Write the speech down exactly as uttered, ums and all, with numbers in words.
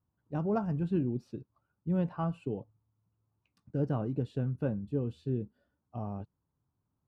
亚伯拉罕就是如此，因为他所得到一个身份就是啊、呃，